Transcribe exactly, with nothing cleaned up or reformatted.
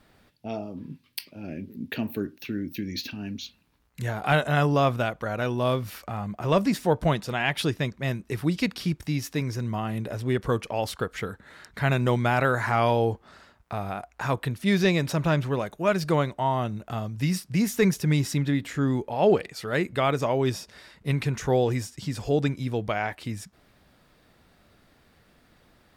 um, uh, comfort through through these times. Yeah, I, and I love that, Brad. I love um, I love these four points, and I actually think, man, if we could keep these things in mind as we approach all Scripture, kind of no matter how uh, how confusing, and sometimes we're like, what is going on? Um, these these things to me seem to be true always, right? God is always in control. He's he's holding evil back. He's